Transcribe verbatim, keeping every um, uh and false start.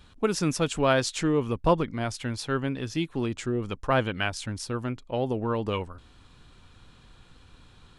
What is in such wise true of the public master and servant is equally true of the private master and servant all the world over.